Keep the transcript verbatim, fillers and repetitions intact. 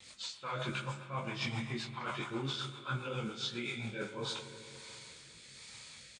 started publishing his articles anonymously in their post.